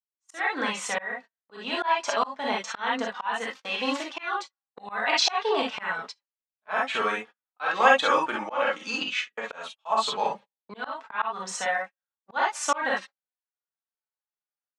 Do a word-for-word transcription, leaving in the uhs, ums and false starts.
Certainly, sir. Would you like to open a time deposit savings account or a checking account? Actually, I'd like to open one of each, if that's possible. No problem, sir. What sort of